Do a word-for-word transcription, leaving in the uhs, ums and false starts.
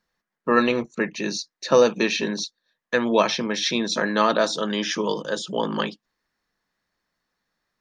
Burning fridges, televisions, and washing machines are not as unusual as one might